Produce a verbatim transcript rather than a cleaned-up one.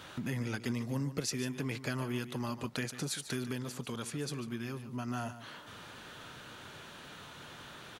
en la que ningún presidente mexicano había tomado protesta. Si ustedes ven las fotografías o los videos, van a